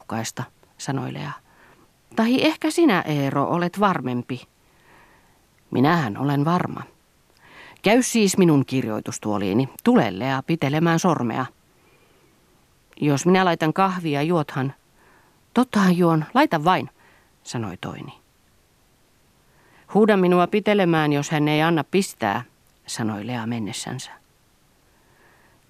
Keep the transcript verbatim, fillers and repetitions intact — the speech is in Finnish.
pikkukaista, sanoi Lea. Tahi ehkä sinä, Eero, olet varmempi. Minähän olen varma. Käy siis minun kirjoitustuoliini. Tule, Lea, pitelemään sormea. Jos minä laitan kahvia, juothan. Tottahan juon, laita vain, sanoi toini. Huuda minua pitelemään, jos hän ei anna pistää, sanoi Lea mennessänsä.